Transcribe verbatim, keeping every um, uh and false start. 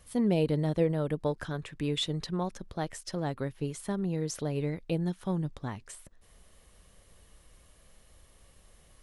and made another notable contribution to multiplex telegraphy some years later in the phonoplex.